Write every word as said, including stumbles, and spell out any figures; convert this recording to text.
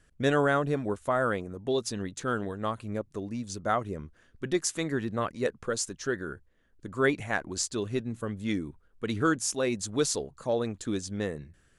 Men around him were firing, and the bullets in return were knocking up the leaves about him, but Dick's finger did not yet press the trigger. The great hat was still hidden from view, but he heard Slade's whistle calling to his men.